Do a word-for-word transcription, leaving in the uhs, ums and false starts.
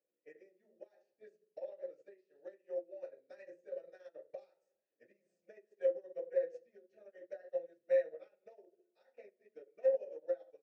and then you watch this organization, Radio One and ninety-seven point nine The Box, and these snakes that work up there still turn their back on this man. When I know I can't think of no other rapper